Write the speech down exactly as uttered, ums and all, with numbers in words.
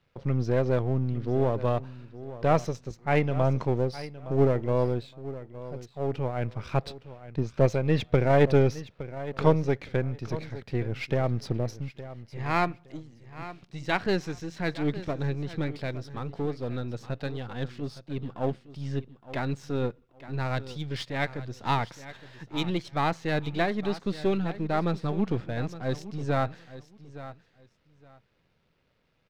auf einem sehr, sehr hohen Niveau, aber das ist das eine Manko, was Skoda, glaube ich, als Auto einfach hat, Dies, dass er nicht bereit ist, konsequent diese Charaktere sterben zu lassen. Ja, ja, die Sache ist, es ist halt irgendwann halt nicht mal ein kleines Manko, sondern das hat dann ja Einfluss eben auf diese ganze narrative Stärke des Arcs. Ähnlich war es ja, die gleiche Diskussion hatten damals Naruto-Fans, als dieser